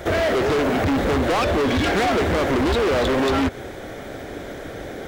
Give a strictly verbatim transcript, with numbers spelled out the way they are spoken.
was able to do some block was extremely complimentary of him.